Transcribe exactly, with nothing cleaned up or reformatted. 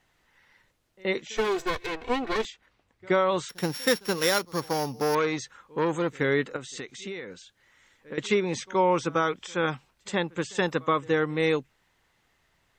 It shows that in English, girls consistently outperform boys over a period of six years, achieving scores about uh, ten percent above their male